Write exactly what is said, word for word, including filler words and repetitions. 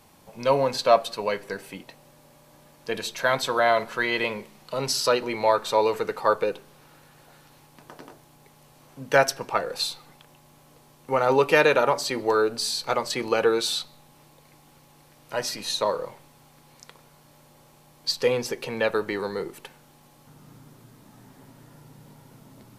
no one stops to wipe their feet. They just trounce around, creating unsightly marks all over the carpet. That's papyrus. When I look at it, I don't see words, I don't see letters. I see sorrow. Stains that can never be removed.